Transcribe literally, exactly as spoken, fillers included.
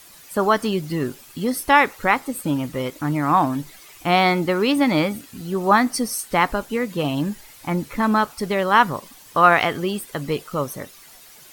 So what do you do? You start practicing a bit on your own, and the reason is you want to step up your game and come up to their level, or at least a bit closer.